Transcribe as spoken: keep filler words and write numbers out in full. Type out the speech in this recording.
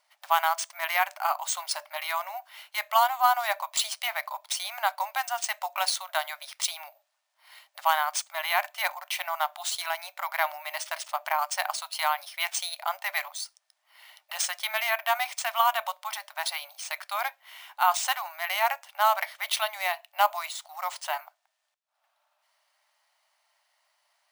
dvanáct miliard a osm set milionů je plánováno jako příspěvek obcím na kompenzaci poklesu daňových příjmů. dvanáct miliard je určeno na posílení programu Ministerstva práce a sociálních věcí Antivirus. deseti miliardami chce vláda podpořit veřejný sektor a sedm miliard návrh vyčleňuje na boj s kůrovcem.